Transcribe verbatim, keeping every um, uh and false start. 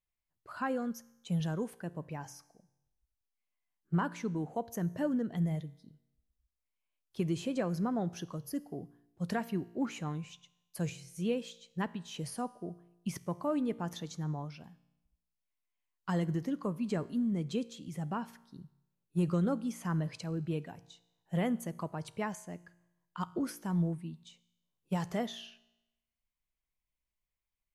pchając ciężarówkę po piasku. Maksiu był chłopcem pełnym energii. Kiedy siedział z mamą przy kocyku, potrafił usiąść, coś zjeść, napić się soku i spokojnie patrzeć na morze. Ale gdy tylko widział inne dzieci i zabawki, jego nogi same chciały biegać, ręce kopać piasek, a usta mówić: ja też.